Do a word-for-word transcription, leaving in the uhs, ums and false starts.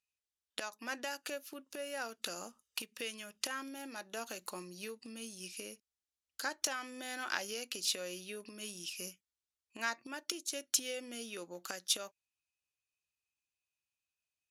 Dok ma dakke pud pe yaw to, kipenyo tamme ma dok i kom yub me yike, ka tam meno aye kicoyo i yub me yike. Ng'at ma ticce tye me yubo kacok.